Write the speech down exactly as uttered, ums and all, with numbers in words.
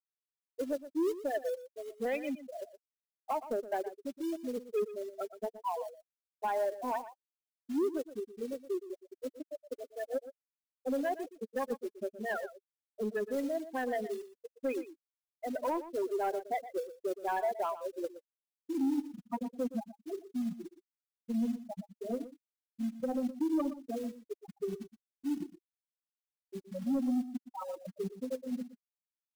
is a free service for repairing internet offered by the City Administration of St. Helens via fax, user-free communication to district civil service and emergency services personnel in Brazilian Thailandese for free, and also without effective with data download limit.